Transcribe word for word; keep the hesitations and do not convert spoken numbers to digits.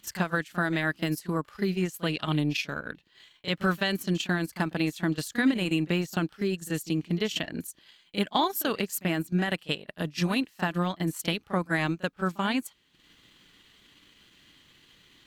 coverage for Americans who are previously uninsured. It prevents insurance companies from discriminating based on pre-existing conditions. It also expands Medicaid, a joint federal and state program that provides